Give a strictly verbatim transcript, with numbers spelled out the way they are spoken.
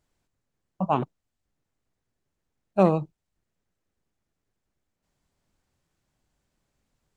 طبعا. اه.